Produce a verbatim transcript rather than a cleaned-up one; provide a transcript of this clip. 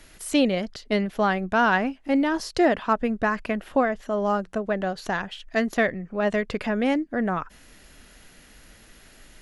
seen it in flying by, and now stood hopping back and forth along the window sash, uncertain whether to come in or not.